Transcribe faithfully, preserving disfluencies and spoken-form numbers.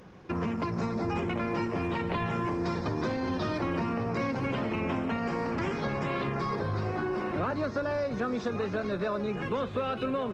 Radio Soleil, Jean-Michel Desjeunes, Véronique, bonsoir à tout le monde.